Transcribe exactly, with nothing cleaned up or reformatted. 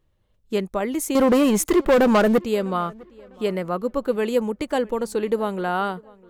என் பள்ளி சீருடைய இஸ்திரி போட மறந்துட்டியேம்மா. என்னை வகுப்புக்கு வெளியே முட்டிக்கால் போட சொல்லிடுவாங்களா?